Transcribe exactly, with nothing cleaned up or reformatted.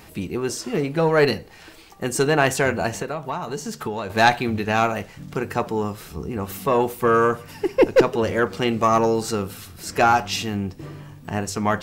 feet. It was, you know, you go right in. And so then I started, I said, oh, wow, this is cool. I vacuumed it out. I put a couple of, you know, faux fur, a couple of airplane bottles of scotch, and I had some martini